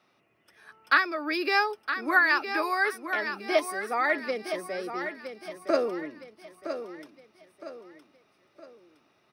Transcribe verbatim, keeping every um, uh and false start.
I'm Arrigo, I'm we're Arrigo, outdoors, we're and outdoors, this is our adventure, baby. Our adventure, Boom. Boom. Boom.